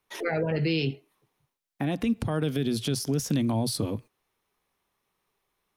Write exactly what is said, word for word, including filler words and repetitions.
where I want to be. And I think part of it is just listening also.